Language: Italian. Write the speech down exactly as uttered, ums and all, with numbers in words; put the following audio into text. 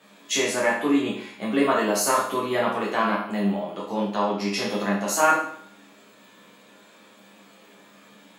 Cesare Attolini, emblema della sartoria napoletana nel mondo, conta oggi centotrenta S A R,